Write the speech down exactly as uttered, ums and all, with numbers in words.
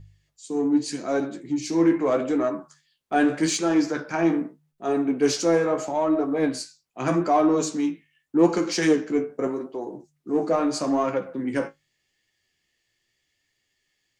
So which he showed it to Arjuna, and Krishna is the time and the destroyer of all the wells. Aham kalosmi lokakshaya krit pravruto lokan samahartum iha